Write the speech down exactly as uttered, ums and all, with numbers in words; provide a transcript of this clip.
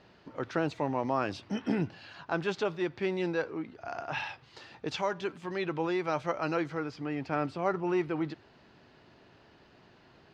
or transform our minds. I'm just of the opinion that uh, it's hard to, for me to believe. I've heard, I know you've heard this a million times. It's hard to believe that we